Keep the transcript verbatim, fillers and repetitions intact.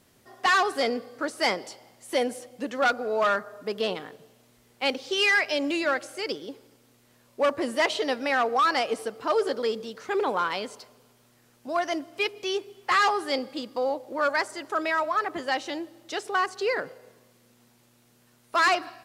one thousand percent since the drug war began. And here in New York City, where possession of marijuana is supposedly decriminalized, more than fifty thousand people were arrested for marijuana possession just last year. five